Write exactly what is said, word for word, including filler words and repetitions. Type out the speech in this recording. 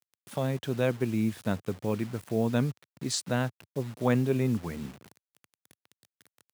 to their belief that the body before them is that of Gwendoline Wynn.